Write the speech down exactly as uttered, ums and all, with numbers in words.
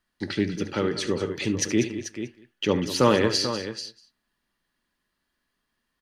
included the poets Robert Pinsky, John Mathias,